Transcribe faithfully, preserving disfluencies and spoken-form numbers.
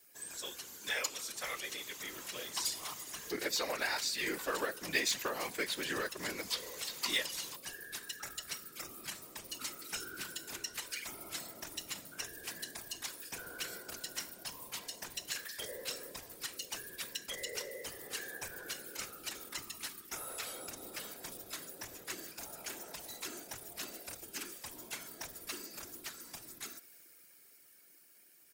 So now was the time they need to be replaced. If someone asked you for a recommendation for a home fix, would you recommend them? Yes.